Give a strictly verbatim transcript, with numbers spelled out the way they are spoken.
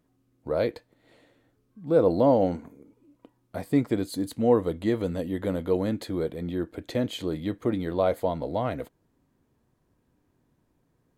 right? Let alone, I think that it's it's more of a given that you're going to go into it and you're potentially, you're putting your life on the line.